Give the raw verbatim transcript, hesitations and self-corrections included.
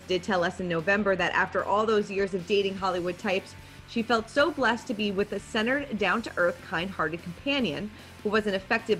did tell us in November that after all those years of dating Hollywood types, she felt so blessed to be with a centered, down-to-earth, kind-hearted companion who wasn't affected